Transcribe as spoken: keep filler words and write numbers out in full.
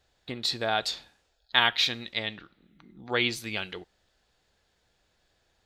into that action and raise the underwear.